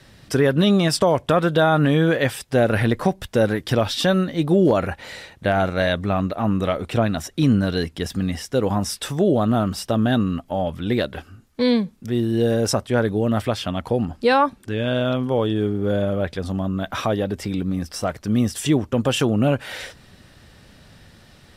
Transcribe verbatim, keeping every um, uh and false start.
Utredning startade där nu efter helikopterkraschen igår, där bland andra Ukrainas inrikesminister och hans två närmsta män avled. Mm. Vi satt ju här igår när flasharna kom. Ja. Det var ju eh, verkligen som man hajade till minst sagt. Minst fjorton personer